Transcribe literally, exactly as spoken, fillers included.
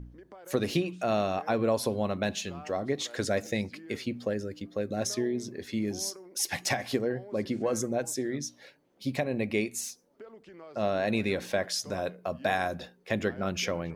for the Heat, uh, I would also want to mention Dragic, because I think if he plays like he played last series, if he is spectacular like he was in that series, he kind of negates uh, any of the effects that a bad Kendrick Nunn showing